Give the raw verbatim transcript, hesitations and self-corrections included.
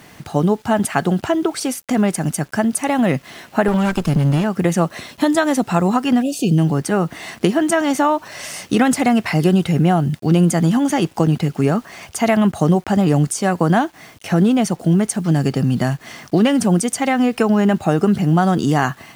번호판 자동 판독 시스템을 장착한 차량을 활용을 하게 되는데요. 그래서 현장에서 바로 확인을 할 수 있는 거죠. 근데 현장에서 이런 차량이 발견이 되면 운행자는 형사 입건이 되고요. 차량은 번호판을 영치하거나 견인해서 공매 처분하게 됩니다. 운행 정지 차량일 경우에는 벌금 백만 원 이하,